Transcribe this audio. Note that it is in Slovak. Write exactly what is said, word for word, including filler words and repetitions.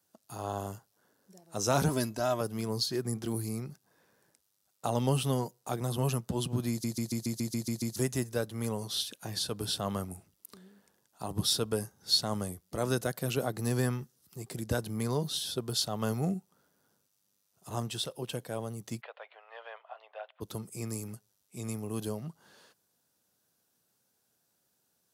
a, a zároveň dávať milosť jedným druhým, ale možno, ak nás môžeme pozbudiť, vedieť dať milosť aj sebe samému. Alebo sebe samej. Pravda je taká, že ak neviem niekedy dať milosť sebe samému, a hlavne čo sa očakávaní týka, tak ju neviem ani dať potom iným, iným ľuďom.